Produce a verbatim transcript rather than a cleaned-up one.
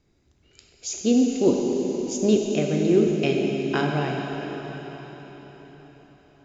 Skinfood, Snip Avenue and Arai.